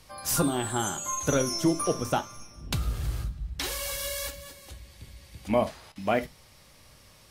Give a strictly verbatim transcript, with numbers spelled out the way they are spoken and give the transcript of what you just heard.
ស្នេហាត្រូវជួបឧបសគ្គមកបាយ